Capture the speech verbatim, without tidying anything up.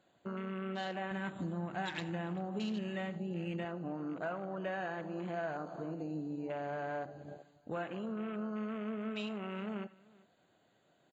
لنحن أعلم بالذين هم أولى بها صليا وإن من